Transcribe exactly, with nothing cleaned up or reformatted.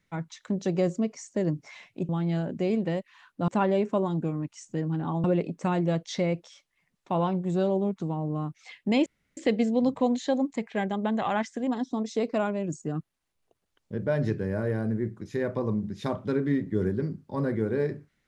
çıkınca gezmek isterim. İtalya değil de daha İtalya'yı falan görmek isterim. Hani Almanya, böyle İtalya, Çek falan güzel olurdu valla. Neyse biz bunu konuşalım tekrardan. Ben de araştırayım, en son bir şeye karar veririz ya. E, bence de ya, yani bir şey yapalım, şartları bir görelim. Ona göre